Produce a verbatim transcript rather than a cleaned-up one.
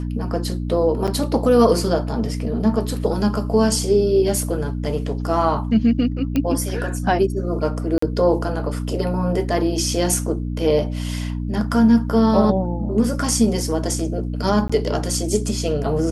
なんかちょっと、まあちょっとこれは嘘だったんですけど、なんかちょっとお腹壊しやすくなったりとか、こう生活のはい。リズムが狂うと、かなんか吹き出もんでたりしやすくって、なかなかおー。難しいんです、私がって言って、私自身が難